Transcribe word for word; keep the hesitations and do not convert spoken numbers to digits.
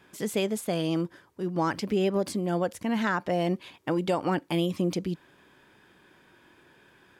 to stay the same. We want to be able to know what's going to happen, and we don't want anything to be